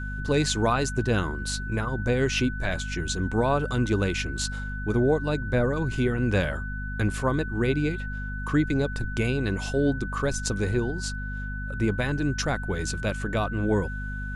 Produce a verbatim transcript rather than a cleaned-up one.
Place rise the downs, now bare sheep pastures and broad undulations, with a wart-like barrow here and there, and from it radiate, creeping up to gain and hold the crests of the hills, the abandoned trackways of that forgotten world.